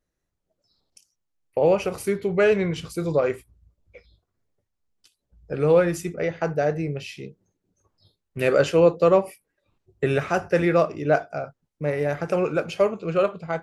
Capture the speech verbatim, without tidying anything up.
فهو شخصيته باين ان شخصيته ضعيفة، اللي هو يسيب اي حد عادي يمشيه، ما يبقاش هو الطرف اللي حتى ليه رأي. لا، ما يعني حتى لا، مش حوار مش هقول لك متحكم،